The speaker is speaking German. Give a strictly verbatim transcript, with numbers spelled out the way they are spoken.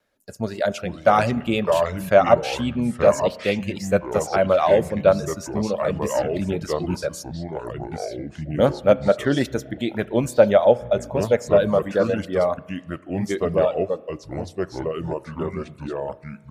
Jetzt muss ich einschränken, dahingehend verabschieden, dass ich denke, ich setze das einmal auf und dann ist es nur noch ein diszipliniertes Umsetzen. Ne? Na, natürlich, das begegnet uns dann ja auch als Kurswechsler immer wieder, wenn wir über, über, über